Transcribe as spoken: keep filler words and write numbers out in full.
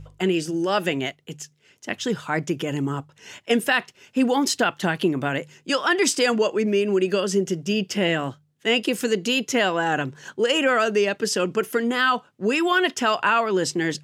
and he's loving it. It's it's actually hard to get him up. In fact, he won't stop talking about it. You'll understand what we mean when he goes into detail. Thank you for the detail, Adam, later on the episode. But for now, we want to tell our listeners